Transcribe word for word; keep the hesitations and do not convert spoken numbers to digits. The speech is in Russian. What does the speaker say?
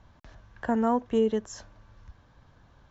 канал перец